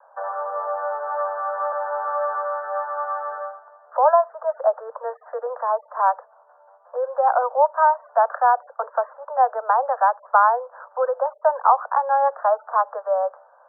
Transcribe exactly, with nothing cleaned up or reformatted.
Vorläufiges Ergebnis für den Kreistag. Neben der Europa-, Stadtrats- und verschiedener Gemeinderatswahlen wurde gestern auch ein neuer Kreistag gewählt.